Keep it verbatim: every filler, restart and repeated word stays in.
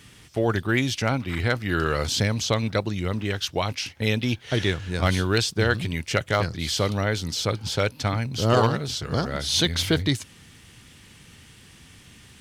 four degrees. John, do you have your uh, Samsung W M D X watch handy? I do, yes. On your wrist there? Mm-hmm. Can you check out yes. the sunrise and sunset times All for right. us? Or, well, uh, six fifty-three.